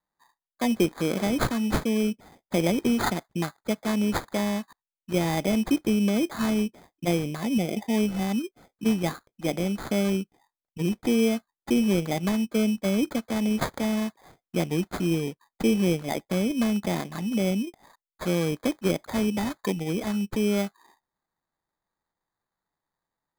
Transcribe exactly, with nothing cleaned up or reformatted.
Con vịt rửa ráy xong xuôi, thầy lấy y sạch mặc cho Kanishka và đem chiếc y mới thay đầy mái mẻ hôi hám đi giặt và đem phơi. Buổi trưa, Thi Huyền lại mang cơm tới cho Kanishka, và buổi chiều Thi Huyền lại tới mang trà nóng đến, rồi cất dẹp thay bát của buổi ăn trưa.